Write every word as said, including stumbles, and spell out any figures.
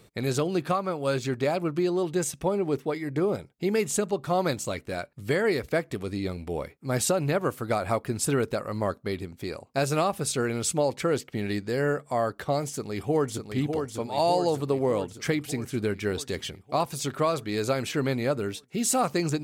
And his only comment was, your dad would be a little disappointed with what you're doing. He made simple comments like that, very effective with a young boy. My son never forgot how considerate that remark made him feel. As an officer in a small tourist community, there are constantly hordes of people hordes from all over the world traipsing through their jurisdiction. Officer Crosby, as I'm sure many others, he saw things that